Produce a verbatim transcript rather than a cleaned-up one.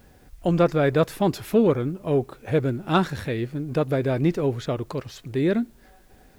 Omdat wij dat van tevoren ook hebben aangegeven dat wij daar niet over zouden corresponderen.